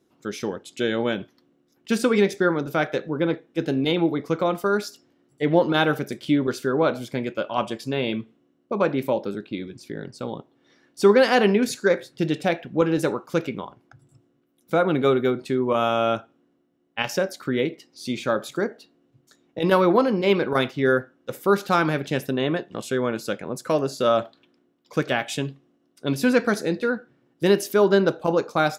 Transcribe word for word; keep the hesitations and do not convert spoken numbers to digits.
for short, J O N. Just so we can experiment with the fact that we're going to get the name what we click on first. It won't matter if it's a cube or sphere or what, it's just going to get the object's name, but by default those are cube and sphere and so on. So we're going to add a new script to detect what it is that we're clicking on. So I'm going to go to go to uh, Assets, Create, C Sharp Script. And now we want to name it right here the first time I have a chance to name it. And I'll show you why in a second. Let's call this uh, Click Action. And as soon as I press Enter, then it's filled in the public class